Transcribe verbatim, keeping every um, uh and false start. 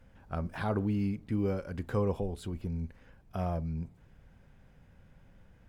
Um, how do we do a, a Dakota hole so we can um,